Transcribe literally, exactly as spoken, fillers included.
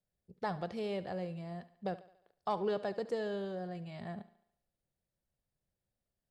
ต่างประเทศอะไรเงี้ยแบบออกเรือไปก็เจออะไรเงี้ย